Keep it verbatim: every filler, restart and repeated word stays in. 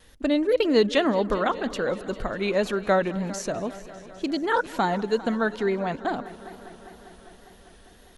But in reading the general barometer of the party as regarded himself, he did not find that the mercury went up.